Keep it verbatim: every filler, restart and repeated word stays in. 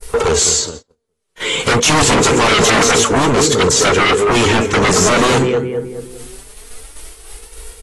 Focus. In choosing to follow Jesus, we must consider if we have the Messiah.